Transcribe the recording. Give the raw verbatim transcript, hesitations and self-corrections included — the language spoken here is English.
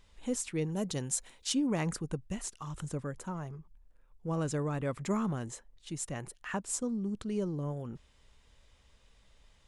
history, and legends, she ranks with the best authors of her time. While as a writer of dramas, she stands absolutely alone.